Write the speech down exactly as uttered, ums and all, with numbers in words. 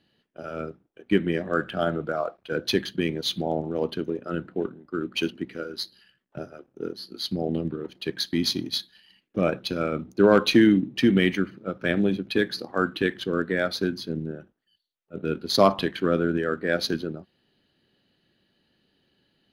uh, give me a hard time about uh, ticks being a small and relatively unimportant group just because uh, the, the small number of tick species. But uh, there are two two major uh, families of ticks: the hard ticks, or ergacids, and the uh, the, the soft ticks, rather, the ergacids and the